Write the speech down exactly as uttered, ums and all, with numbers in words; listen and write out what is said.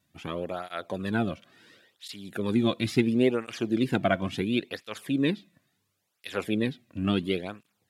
ahora condenados, si, como digo, ese dinero no se utiliza para conseguir estos fines, esos fines no llegan